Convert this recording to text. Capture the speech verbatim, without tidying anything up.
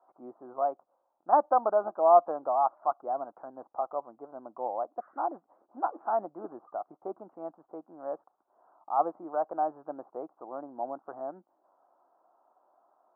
excuses. Like, Matt Dumba doesn't go out there and go, ah, oh, fuck yeah, I'm going to turn this puck over and give them a goal. Like, that's not his, he's not trying to do this stuff. He's taking chances, taking risks. Obviously, he recognizes the mistakes, the learning moment for him.